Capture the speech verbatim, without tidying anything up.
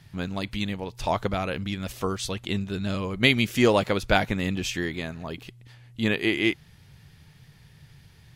and like being able to talk about it and being the first like in the know, it made me feel like I was back in the industry again. Like, you know, it, it